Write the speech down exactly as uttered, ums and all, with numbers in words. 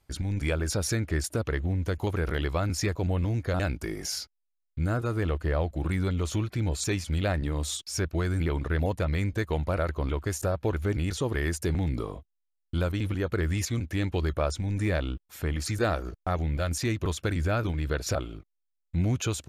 mundiales hacen que esta pregunta cobre relevancia como nunca antes. Nada de lo que ha ocurrido en los últimos seis mil años se puede ni aun remotamente comparar con lo que está por venir sobre este mundo. La Biblia predice un tiempo de paz mundial, felicidad, abundancia y prosperidad universal. Muchos